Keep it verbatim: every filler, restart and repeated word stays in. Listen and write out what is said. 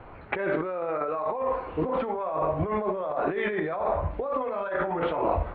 كاتب الاخر دوك شوفوا من المنظره ليليه وطولها عليكم ان شاء الله.